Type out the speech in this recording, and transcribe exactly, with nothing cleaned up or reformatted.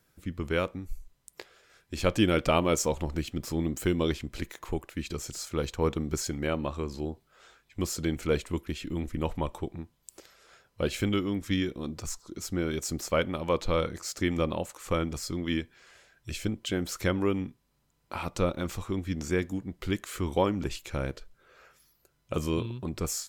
wie bewerten. Ich hatte ihn halt damals auch noch nicht mit so einem filmerischen Blick geguckt, wie ich das jetzt vielleicht heute ein bisschen mehr mache. So, ich musste den vielleicht wirklich irgendwie nochmal gucken. Weil ich finde irgendwie, und das ist mir jetzt im zweiten Avatar extrem dann aufgefallen, dass irgendwie, ich finde, James Cameron hat da einfach irgendwie einen sehr guten Blick für Räumlichkeit. Also, mhm. und das